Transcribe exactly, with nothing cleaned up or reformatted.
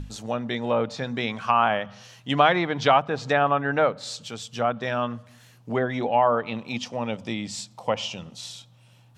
one being low, ten being high. You might even jot this down on your notes. Just jot down where you are in each one of these questions.